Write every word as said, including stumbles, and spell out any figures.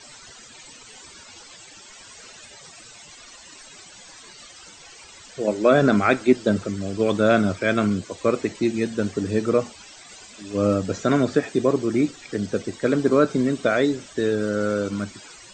والله أنا معاك جدا في الموضوع ده. أنا فعلا فكرت كتير جدا في الهجرة، وبس أنا نصيحتي برضو ليك، أنت بتتكلم دلوقتي إن أنت عايز ت- ما